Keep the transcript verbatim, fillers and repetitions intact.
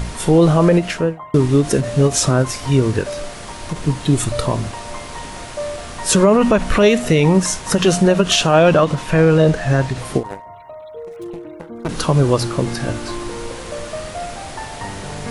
Full how many treasures the woods and hillsides yielded. What would do for Tom? Surrounded by playthings such as never child out of fairyland had before. But Tommy was content.